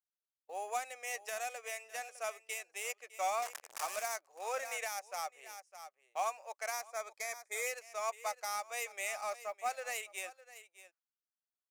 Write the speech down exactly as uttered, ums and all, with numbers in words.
Oven में जरल व्यंजन सबके देख कर हमरा घोर निराशा भेल। हम ओकरा सबके फेर सँ पकाबै में असफल रहि गेल।